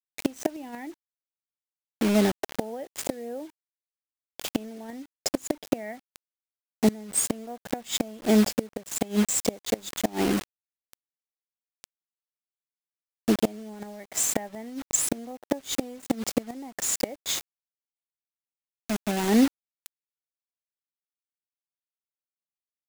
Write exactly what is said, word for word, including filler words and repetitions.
piece of yarn. You're going to pull it through, chain one to secure, and then single crochet into the same stitch as join. Again, you want to work seven single crochets into the next stitch. One,